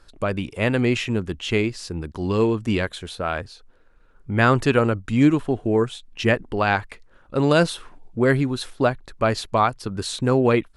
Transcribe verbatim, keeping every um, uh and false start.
by the animation of the chase and the glow of the exercise, mounted on a beautiful horse, jet black, unless where he was flecked by spots of the snow-white